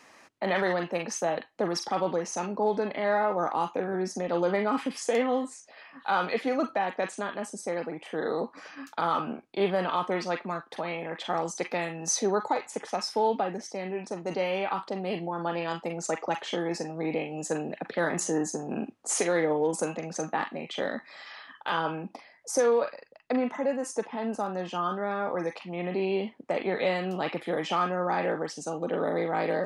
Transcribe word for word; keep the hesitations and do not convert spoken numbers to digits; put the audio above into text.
And everyone thinks that there was probably some golden era where authors made a living off of sales. Um, if you look back, that's not necessarily true. Um, even authors like Mark Twain or Charles Dickens, who were quite successful by the standards of the day, often made more money on things like lectures and readings and appearances and serials and things of that nature. Um, so, I mean, part of this depends on the genre or the community that you're in, like if you're a genre writer versus a literary writer.